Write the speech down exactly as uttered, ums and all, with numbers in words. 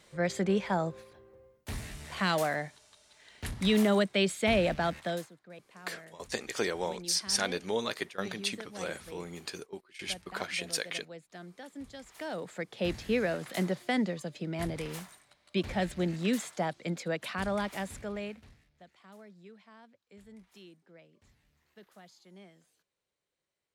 Versity Health. Power. You know what they say about those with great power. Well, technically I won't. It sounded more like a drunken tuba player falling into the orchestra's percussion section. Wisdom doesn't just go for caped heroes and defenders of humanity. Because when you step into a Cadillac Escalade, the power you have is indeed great. The question is,